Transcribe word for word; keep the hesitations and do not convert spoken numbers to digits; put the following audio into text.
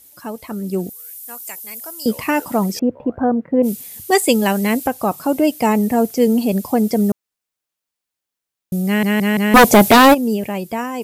เขาทำอยู่นอกจากนั้นก็มีค่าครองชีพที่เพิ่มขึ้นเมื่อสิ่งเหล่านั้นประกอบเข้าด้วยกันเราจึงเห็นคนจำนวนง่ายๆว่าจะได้มีรายได้